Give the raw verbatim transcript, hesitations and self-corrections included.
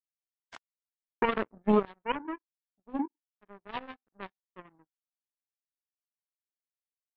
Per via bona vin regalas bastono.